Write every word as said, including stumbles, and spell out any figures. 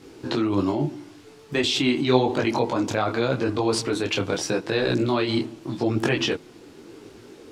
unu. Deși e o pericopă întreagă de douăsprezece versete, noi vom trece